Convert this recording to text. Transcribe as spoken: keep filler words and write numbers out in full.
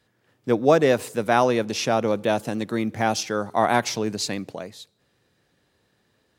That what if the valley of the shadow of death and the green pasture are actually the same place?